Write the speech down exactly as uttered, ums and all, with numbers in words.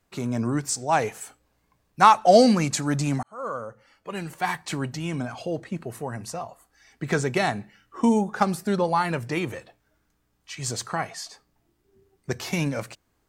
King in Ruth's life, not only to redeem her, but in fact to redeem a whole people for himself. Because again, who comes through the line of David? Jesus Christ, the King of Kings.